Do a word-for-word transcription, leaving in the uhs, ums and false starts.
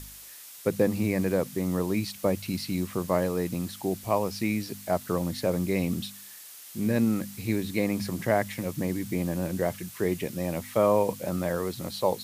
but then he ended up being released by T C U for violating school policies after only seven games. And then he was gaining some traction of maybe being an undrafted free agent in the N F L, and there was an assault